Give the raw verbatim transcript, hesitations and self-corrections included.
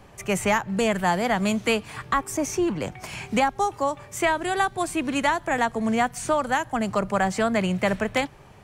que sea verdaderamente accesible. De a poco se abrió la posibilidad para la comunidad sorda con la incorporación del intérprete